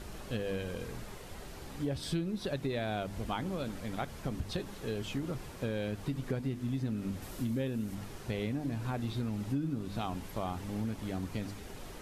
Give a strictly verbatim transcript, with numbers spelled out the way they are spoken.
Øh, jeg synes, at det er på mange måder en, en ret kompetent øh, shooter. Øh, det de gør, det er, at de ligesom imellem banerne har de sådan nogle vidneudsagn fra nogle af de amerikanske